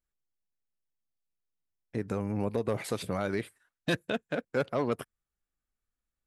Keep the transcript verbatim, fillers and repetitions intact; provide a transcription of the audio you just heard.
ايه ده؟ الموضوع ده ما بيحصلش معايا ليه؟